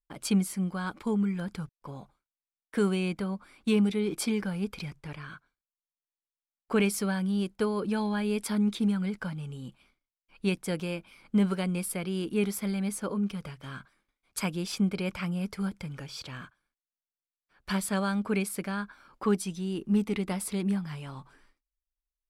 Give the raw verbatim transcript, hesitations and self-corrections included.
짐승과 보물로 돕고 그 외에도 예물을 즐거이 드렸더라. 고레스 왕이 또 여호와의 전 기명을 꺼내니 옛적에 느부갓네살이 예루살렘에서 옮겨다가 자기 신들의 당에 두었던 것이라. 바사 왕 고레스가 고직이 미드르닷을 명하여